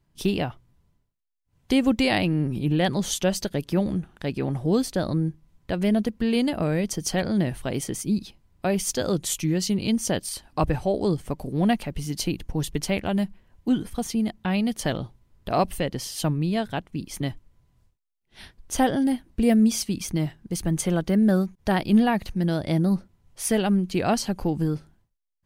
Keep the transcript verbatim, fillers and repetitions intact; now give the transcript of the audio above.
her. Det er vurderingen i landets største region, Region Hovedstaden, der vender det blinde øje til tallene fra S S I og i stedet styrer sin indsats og behovet for coronakapacitet på hospitalerne ud fra sine egne tal, der opfattes som mere retvisende. Tallene bliver misvisende, hvis man tæller dem med, der er indlagt med noget andet, selvom de også har covid.